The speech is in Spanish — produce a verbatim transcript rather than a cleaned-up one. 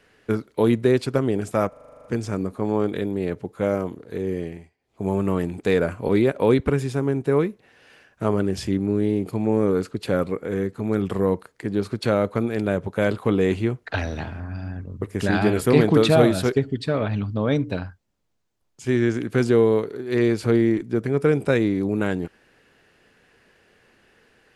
Pues, hoy de hecho también estaba pensando como en, en mi época eh, como noventera. Hoy, hoy precisamente hoy amanecí muy como de escuchar eh, como el rock que yo escuchaba cuando, en la época del colegio. Claro, Porque sí, yo en claro. este ¿Qué momento soy, escuchabas? soy, ¿Qué escuchabas en los noventa? sí, sí, sí, pues yo eh, soy, yo tengo treinta y un años.